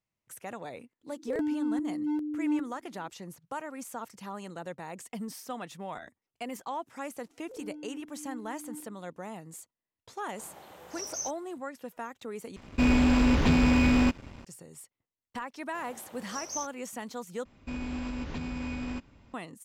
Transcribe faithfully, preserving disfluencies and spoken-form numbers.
getaway, like European linen, premium luggage options, buttery soft Italian leather bags, and so much more. And is all priced at fifty to eighty percent less than similar brands. Plus, Quince only works with factories that you... Pack your bags with high-quality essentials you'll... Quince.